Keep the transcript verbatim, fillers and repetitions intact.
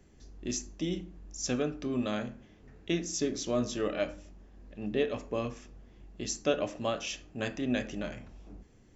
is T seven two nine eight six one Zero F and Date of birth is Third of March nineteen ninety nine